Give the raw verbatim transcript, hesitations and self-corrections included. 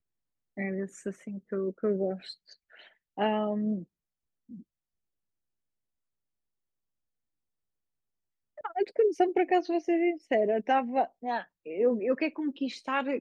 É desse assim que eu que eu gosto. Hum, a educação, por acaso, vou ser sincera, estava ah, eu eu quero conquistar